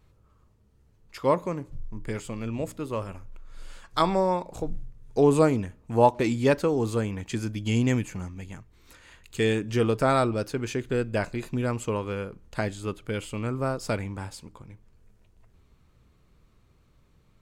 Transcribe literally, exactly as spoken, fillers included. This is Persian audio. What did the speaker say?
چیکار کنیم؟ پرسنل مفت ظاهرا. اما خب اوضاع اینه، واقعیت اوضاع اینه، چیز دیگه ای نمیتونم بگم که جلوتر البته به شکل دقیق میرم سراغ تجهیزات پرسنل و سر این بحث میکنیم.